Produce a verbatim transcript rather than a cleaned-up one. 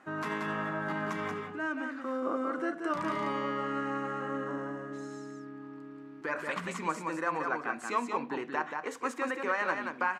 La mejor de todas. Perfectísimo, así tendríamos la canción completa. Es cuestión de que vayan a mi página.